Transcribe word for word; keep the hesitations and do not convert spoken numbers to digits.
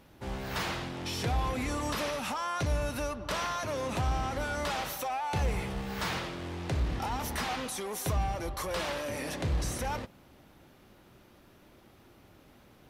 Show you the harder the battle, harder I fight. I've come too far to quit. Step